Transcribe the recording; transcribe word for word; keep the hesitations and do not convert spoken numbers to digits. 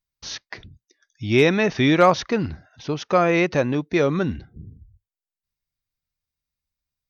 Gi meg fyrasken, så skal jeg tenne opp i ovnen.